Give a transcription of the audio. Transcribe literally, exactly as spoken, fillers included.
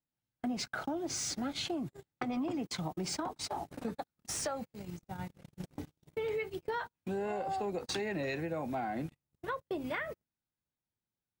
And his colour's smashing. And he nearly tore my socks off. So pleased, Ivy. Who have you got? Uh, I've still got tea in here, if you don't mind. Not been now.